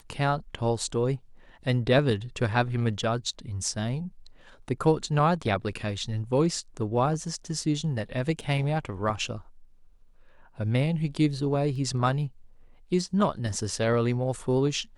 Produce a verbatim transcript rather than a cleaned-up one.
Count Tolstoy endeavored to have him adjudged insane, the court denied the application and voiced the wisest decision that ever came out of Russia. A man who gives away his money is not necessarily more foolish